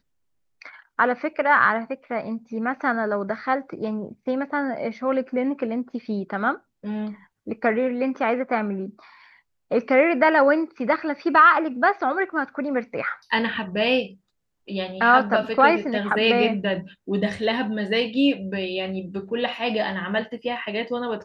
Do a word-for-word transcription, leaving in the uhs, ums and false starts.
على فكرة على فكرة انتي مثلا لو دخلت يعني في مثلا شغل كلينيك اللي انتي فيه، تمام، امم. الكارير اللي انتي عايزة تعمليه، الكارير ده لو انتي داخلة فيه بعقلك بس عمرك ما هتكوني مرتاحة. انا حباه، يعني اه حابة طب فكرة كويس انك التغذية حباه. جدا وداخلها بمزاجي ب... يعني بكل حاجة. انا عملت فيها حاجات وانا